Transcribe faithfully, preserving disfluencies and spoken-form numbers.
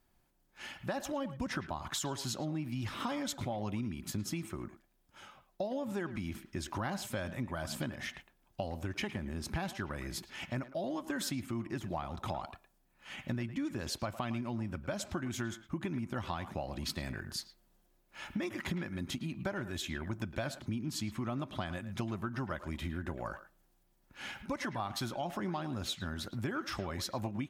That's why ButcherBox sources only the highest quality meats and seafood. All of their beef is grass-fed and grass-finished. All of their chicken is pasture-raised, and all of their seafood is wild-caught. And they do this by finding only the best producers who can meet their high-quality standards. Make a commitment to eat better this year with the best meat and seafood on the planet delivered directly to your door. ButcherBox is offering my listeners their choice of a week